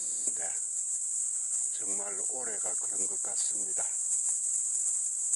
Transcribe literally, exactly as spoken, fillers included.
네, 정말 올해가 그런 것 같습니다.